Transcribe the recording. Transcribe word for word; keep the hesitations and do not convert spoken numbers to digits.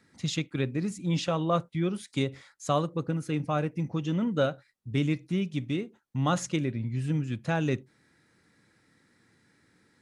teşekkür ederiz. İnşallah diyoruz ki Sağlık Bakanı Sayın Fahrettin Koca'nın da belirttiği gibi maskelerin yüzümüzü terlet